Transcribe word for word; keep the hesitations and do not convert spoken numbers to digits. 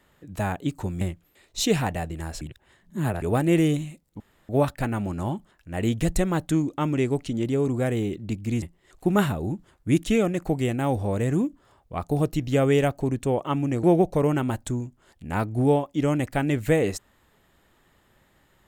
thaa ikũmi ciĩhanda thĩ na riũa nĩ gwakana mũno na rĩingate matu amrĩ gũkinyĩria ũrugarĩ degree. Kuma hau wiki ĩyo nĩ kũgĩa na ũhoreru wa kũhotithia wĩra kũrutwo amu nĩguo gũkorwo na matu na nguo ironeka nĩ vest